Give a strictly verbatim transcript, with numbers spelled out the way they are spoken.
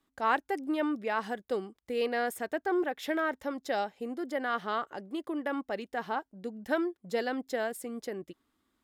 कार्तज्ञ्यं व्याहर्तुं तेन सततं रक्षणार्थं च हिन्दुजनाः अग्निकुण्डं परितः दुग्धं जलं च सिञ्चन्ति।